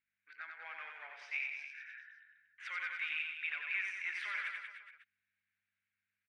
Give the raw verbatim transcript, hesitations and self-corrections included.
was number one overall seeds. Sort of the, you know, his his sort of